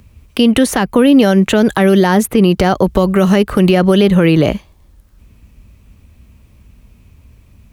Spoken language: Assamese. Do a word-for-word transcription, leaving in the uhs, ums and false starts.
কিন্তু চাকৰি নিয়ন্ত্ৰণ আৰু লাজ তিনিটা উপগ্ৰহই খুন্দিয়াবলৈ ধৰিলে